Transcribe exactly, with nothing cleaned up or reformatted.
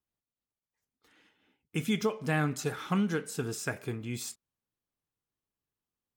If you drop down to hundredths of a second, you